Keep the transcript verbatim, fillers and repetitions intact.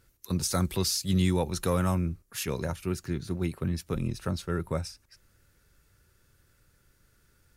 understand. Plus, you knew what was going on shortly afterwards because it was a week when he was putting his transfer request.